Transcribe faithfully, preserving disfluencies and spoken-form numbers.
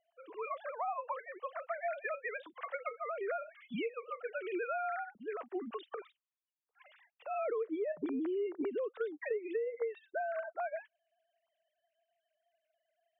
Algunos trabajo con esta experiencia tiene su propia personalidad y eso es lo que también le da, le da puntos. Claro, y, y, y lo otro increíble es la saga.